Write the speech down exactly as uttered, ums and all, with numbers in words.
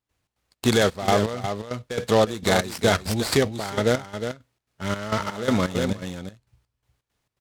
que levava, levava petróleo e gás da Rússia para a Alemanha, né?